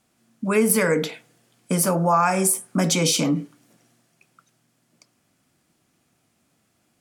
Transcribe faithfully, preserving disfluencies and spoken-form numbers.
Wizard is a wise magician.